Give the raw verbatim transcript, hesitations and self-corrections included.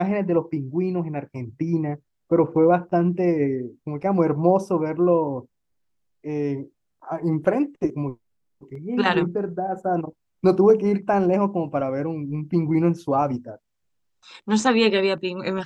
imágenes de los pingüinos en Argentina, pero fue bastante, como que como hermoso verlo eh, a- enfrente, como que "Ey, Claro. es verdad, o sea, no, no tuve que ir tan lejos como para ver un, un pingüino en su hábitat". No sabía que había pingüinos.